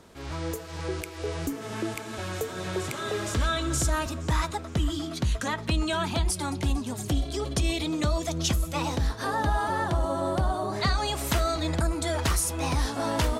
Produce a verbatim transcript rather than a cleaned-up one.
Blindsided by the beat, clapping your hands, stomping your feet. You didn't know that you fell. Oh, now you're falling under our spell. Oh,